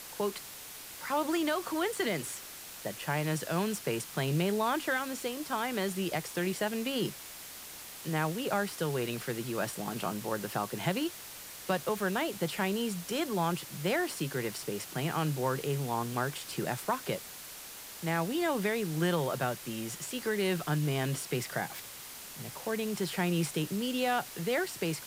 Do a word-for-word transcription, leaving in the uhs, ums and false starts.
quote, probably no coincidence that China's own space plane may launch around the same time as the X thirty-seven B. Now, we are still waiting for the U S launch on board the Falcon Heavy, but overnight, the Chinese did launch their secretive space plane on board a Long March two F rocket. Now, we know very little about these secretive unmanned spacecraft. And according to Chinese state media, their spacecraft